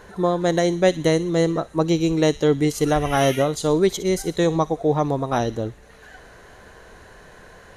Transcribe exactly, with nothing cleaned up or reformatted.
mo may na-invite din, may magiging letter B sila mga idol. So which is ito yung makukuha mo mga idol.